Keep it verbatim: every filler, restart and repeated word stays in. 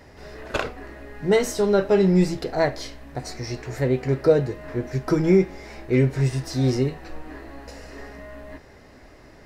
Mais si on n'a pas les musiques hack, parce que j'ai tout fait avec le code le plus connu et le plus utilisé,